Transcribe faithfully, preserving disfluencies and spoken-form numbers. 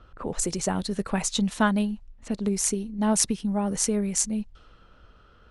"Of course it is out of the question, Fanny," said Lucy, now speaking rather seriously.